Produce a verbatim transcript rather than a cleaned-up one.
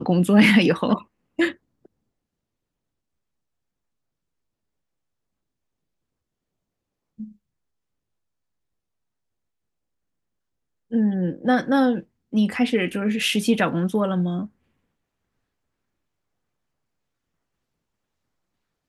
工作呀？以后嗯，那那你开始就是实习找工作了吗？